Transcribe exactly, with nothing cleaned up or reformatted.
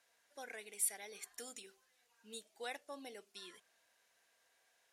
por regresar al estudio, mi cuerpo me lo pide.